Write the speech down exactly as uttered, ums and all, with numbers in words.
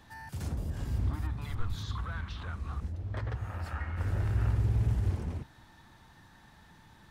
We didn't even scratch them.